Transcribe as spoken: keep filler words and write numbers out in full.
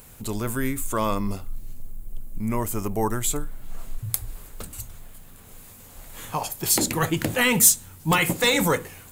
Delivery from north of the border, sir. Oh, this is great. Thanks. My favorite.